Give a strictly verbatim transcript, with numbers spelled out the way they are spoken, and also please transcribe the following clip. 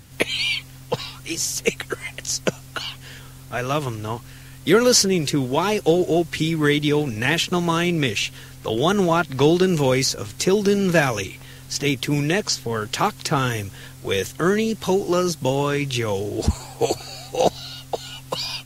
These cigarettes. I love them, though. You're listening to Y O O P Radio National Mind Mish, the one-watt golden voice of Tilden Valley. Stay tuned next for Talk Time with Ernie Potla's boy, Joe.